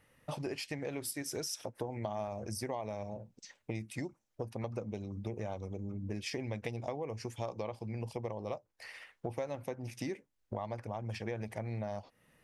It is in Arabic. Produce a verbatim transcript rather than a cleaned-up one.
اخد ال إتش تي إم إل وال سي إس إس خدتهم مع الزيرو على اليوتيوب. قلت اما ابدا بال يعني بال- بالشيء المجاني الاول واشوف هقدر اخد منه خبره ولا لا. وفعلا فادني كتير، وعملت معاه المشاريع اللي كان